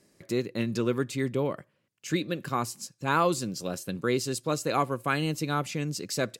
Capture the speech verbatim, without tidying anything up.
and delivered to your door. Treatment costs thousands less than braces, plus they offer financing options, accept